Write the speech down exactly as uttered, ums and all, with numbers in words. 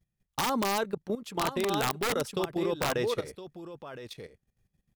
આ માર્ગ પૂંચ માટે લાંબો રસ્તો પૂરો પાડે છે.